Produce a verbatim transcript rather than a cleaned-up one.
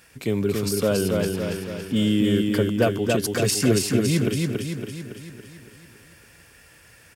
эмбрифасциальным. И когда получается красивый вибр,